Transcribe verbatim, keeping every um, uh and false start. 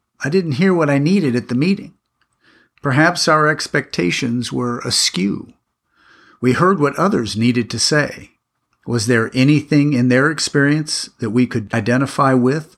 I didn't hear what I needed at the meeting. Perhaps our expectations were askew. We heard what others needed to say. Was there anything in their experience that we could identify with